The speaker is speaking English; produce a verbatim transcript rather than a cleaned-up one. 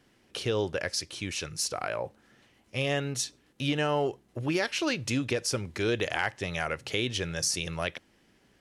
killed execution style. And, you know, we actually do get some good acting out of Cage in this scene. Like,